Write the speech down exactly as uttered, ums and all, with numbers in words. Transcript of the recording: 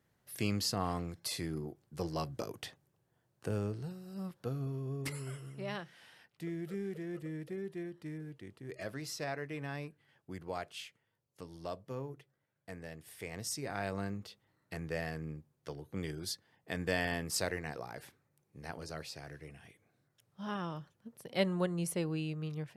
theme song to The Love Boat. The Love Boat. Yeah. Do, do, do, do, do, do, do, do, do. Every Saturday night, we'd watch The Love Boat and then Fantasy Island and then the local news and then Saturday Night Live. And that was our Saturday night. Wow. That's, and when you say we, you mean your